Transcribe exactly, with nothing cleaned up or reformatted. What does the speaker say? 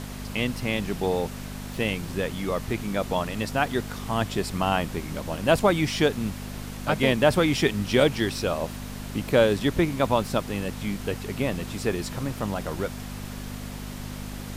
intangible things that you are picking up on, and it's not your conscious mind picking up on it. And that's why you shouldn't, again, that's why you shouldn't judge yourself, because you're picking up on something that you, that again, that you said is coming from like a rip.